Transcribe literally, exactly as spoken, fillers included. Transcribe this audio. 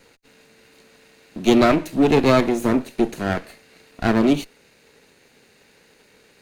Genannt wurde der Gesamtbetrag, aber nicht